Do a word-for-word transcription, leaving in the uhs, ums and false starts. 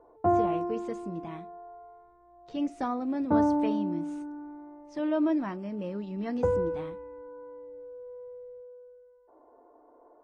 알고 있었습니다. King Solomon was famous. 솔로몬 왕은 매우 유명했습니다.